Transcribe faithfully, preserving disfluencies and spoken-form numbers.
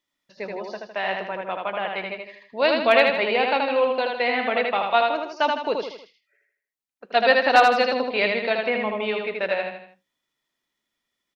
से हो सकता है, तुम्हारे पापा डांटेंगे। वो एक बड़े भैया का भी रोल करते हैं, बड़े पापा का, सब कुछ। तबियत खराब हो जाए तो वो केयर भी करते हैं मम्मियों की तरह।